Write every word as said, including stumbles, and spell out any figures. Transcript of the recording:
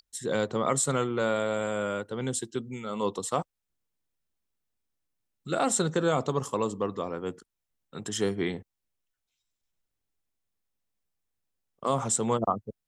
آه، تمام. ارسنال آه، ثمانية وستين نقطة صح؟ لا ارسنال كده يعتبر خلاص برضو على فكرة. انت شايف ايه؟ اه حسموها.